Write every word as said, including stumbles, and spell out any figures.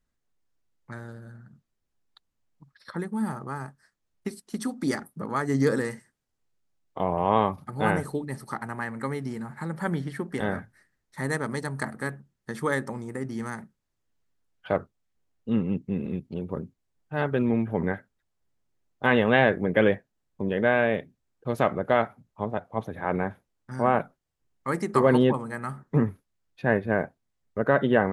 เออเขาเรียกว่าว่าทิชทิชชู่เปียกแบบว่าเยอะๆเลยอ๋อเพราะอ่าว่าในคุกเนี่ยสุขอนามัยมันก็ไม่ดีเนาะถ้าถ้ามีทิชชู่เปียกแบบอ่าใช้ได้แบบไม่จำกัดก็จะช่วยตรงนี้ได้ดีมากครับอืมอืมอืมอืมมีผลถ้าเป็นมุมผมนะอ่าอย่างแรกเหมือนกันเลยผมอยากได้โทรศัพท์แล้วก็พร้อมสายพร้อมสายชาร์จนะอ่าเพราะว่าเอาไว้ติดต่อครอบทุกวันนี้ ครัวเหมือนกันเนาะ ใช่ใช่แล้วก็อีกอย่าง